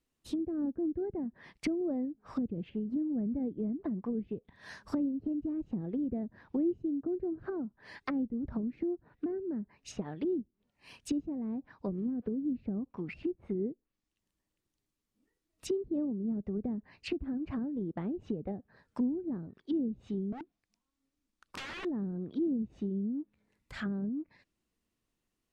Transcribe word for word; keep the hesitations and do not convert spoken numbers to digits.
听到更多的中文或者是英文的原版故事，欢迎添加小丽的微信公众号“爱读童书妈妈小丽”。接下来我们要读一首古诗词。今天我们要读的是唐朝李白写的《古朗月行》。《古朗月行》，唐